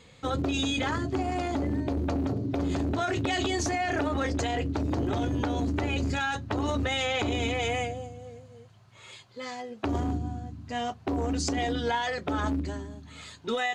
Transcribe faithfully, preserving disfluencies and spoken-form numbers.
No tira de él, porque alguien se robó el charqui y no nos deja comer. La albahaca, por ser la albahaca, duerme.